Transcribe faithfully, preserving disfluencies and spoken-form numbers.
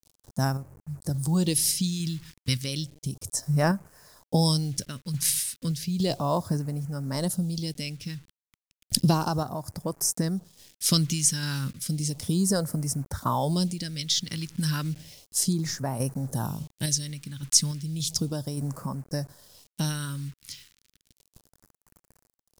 Da, da wurde viel bewältigt. Ja? Und, und, und viele auch, also wenn ich nur an meine Familie denke, war aber auch trotzdem von dieser, von dieser Krise und von diesen Traumen, die da Menschen erlitten haben, viel Schweigen da. Also eine Generation, die nicht drüber reden konnte. Ähm,